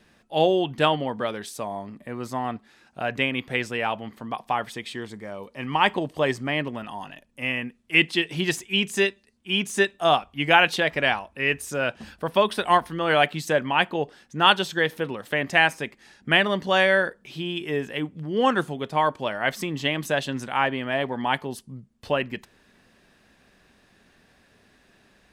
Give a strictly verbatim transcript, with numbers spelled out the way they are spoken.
old Delmore Brothers song. It was on uh, Danny Paisley album from about five or six years ago, and Michael plays mandolin on it, and it just, he just eats it, eats it up. You got to check it out. It's uh, for folks that aren't familiar, like you said, Michael is not just a great fiddler, fantastic mandolin player. He is a wonderful guitar player. I've seen jam sessions at I B M A where Michael's played guitar.